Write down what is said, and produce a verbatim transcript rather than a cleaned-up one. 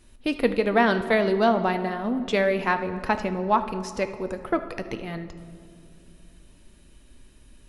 He could get around fairly well by now, Jerry having cut him a walking stick with a crook at the end.